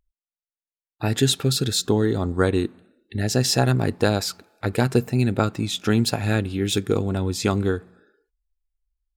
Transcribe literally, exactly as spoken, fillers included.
I just posted a story on Reddit, and as I sat at my desk, I got to thinking about these dreams I had years ago when I was younger.